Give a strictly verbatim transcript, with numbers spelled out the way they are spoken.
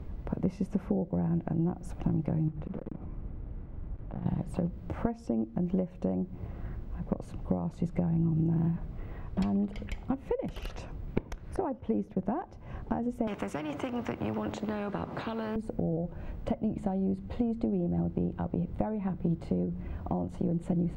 but this is the foreground, and that's what I'm going to do. There. So pressing and lifting, I've got some grasses going on there, and I've finished. So I'm pleased with that. As I say, if there's anything that you want to know about colours or techniques I use, please do email me. I'll be very happy to answer you and send you